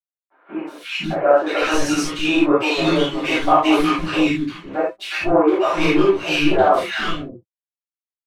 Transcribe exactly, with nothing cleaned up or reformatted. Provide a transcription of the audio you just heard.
Aquela sensação de língua, de favorito, vai correr, vai virar.